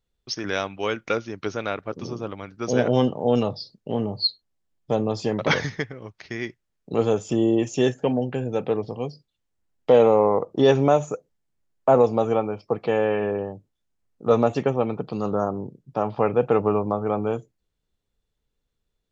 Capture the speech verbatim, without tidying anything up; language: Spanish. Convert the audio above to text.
Si le dan vueltas y empiezan a dar patos a Mm, Salamandrita un- sea. un- unos, unos. O sea, no siempre. Ok. O sea, sí, sí es común que se tape los ojos, pero, y es más a los más grandes, porque los más chicos solamente pues no le dan tan fuerte, pero pues los más grandes